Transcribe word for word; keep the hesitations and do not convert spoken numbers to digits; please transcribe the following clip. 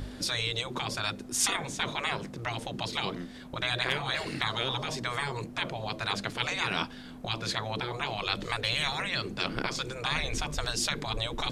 så är Newcastle ett sensationellt bra fotbollslag. Och det är det här har gjort där. Alla bara sitter och väntar på att det där ska fallera och att det ska gå åt andra hållet. Men det gör det ju inte. Alltså den där insatsen visar ju på att Newcastle